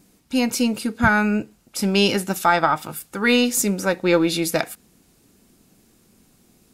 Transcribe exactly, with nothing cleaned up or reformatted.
Pantene coupon to me is the five off of three. Seems like we always use that.